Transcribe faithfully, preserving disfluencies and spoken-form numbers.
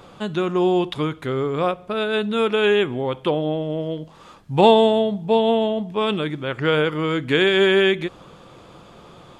De l'autre que à peine les voit-on. Bon, bon, bonne bergère, gai, gai.